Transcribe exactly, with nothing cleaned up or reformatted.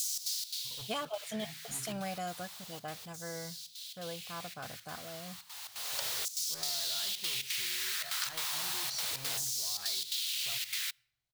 Yeah, that's an interesting way to look at it. I've never really thought about it that way. Right, I did too. I understand why some